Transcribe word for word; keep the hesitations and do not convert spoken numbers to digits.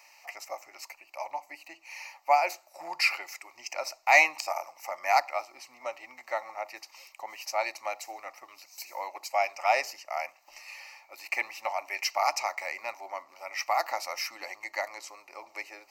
das war für das Gericht auch noch wichtig, war als Gutschrift und nicht als Einzahlung vermerkt. Also ist niemand hingegangen und hat jetzt, komm, ich zahle jetzt mal zweihundertfünfundsiebzig Euro zweiunddreißig ein. Also ich kann mich noch an Weltspartag erinnern, wo man mit seiner Sparkasse als Schüler hingegangen ist und irgendwelche